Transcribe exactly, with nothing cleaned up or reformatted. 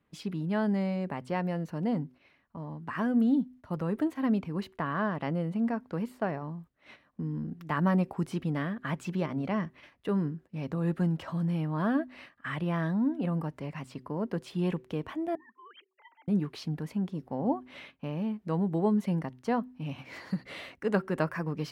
이십이 년을 맞이하면서는 어, 마음이 더 넓은 사람이 되고 싶다라는 생각도 했어요. 음, 나만의 고집이나 아집이 아니라 좀 예, 넓은 견해와 아량 이런 것들 가지고 또 지혜롭게 판단하는 욕심도 생기고 예, 너무 모범생 같죠? 예, 끄덕끄덕 하고 계신